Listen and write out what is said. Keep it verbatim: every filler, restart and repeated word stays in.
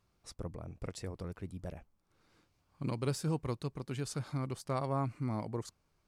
z problém? Proč si ho tolik lidí bere? No, bere si ho proto, protože se dostává obrovský